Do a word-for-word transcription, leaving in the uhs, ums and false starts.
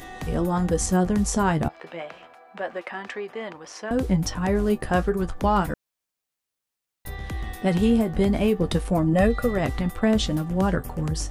along the southern side of the bay, but the country then was so entirely covered with water that he had been able to form no correct impression of watercourse.